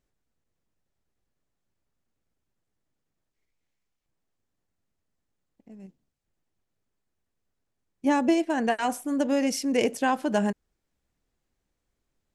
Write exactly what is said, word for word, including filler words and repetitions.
Evet. Ya beyefendi, aslında böyle şimdi etrafa da hani